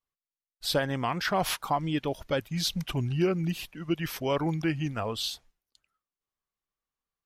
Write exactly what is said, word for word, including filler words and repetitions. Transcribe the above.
Seine Mannschaft kam jedoch bei diesem Turnier nicht über die Vorrunde hinaus.